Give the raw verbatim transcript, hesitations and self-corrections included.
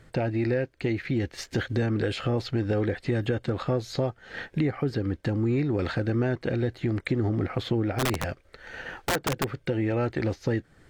تعديلات كيفية استخدام الأشخاص بذوي الاحتياجات الخاصة لحزم التمويل والخدمات التي يمكنهم الحصول عليها. وتهدف التغييرات إلى السيطرة